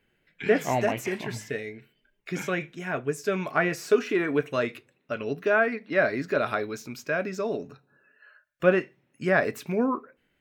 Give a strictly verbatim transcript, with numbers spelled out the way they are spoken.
That's oh that's interesting. Because, like, yeah, wisdom, I associate it with, like, an old guy. Yeah, he's got a high wisdom stat. He's old. But, it, yeah, it's more